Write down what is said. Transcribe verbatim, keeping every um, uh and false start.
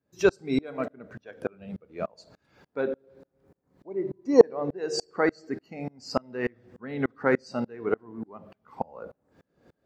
It's just me. I'm not going to project that on anybody else. But what it did on this Christ the King Sunday, Reign of Christ Sunday, whatever we want to call it,